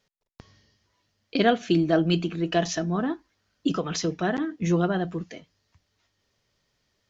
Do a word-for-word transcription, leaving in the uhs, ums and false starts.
Era el fill del mític Ricard Zamora i, com el seu pare, jugava de porter.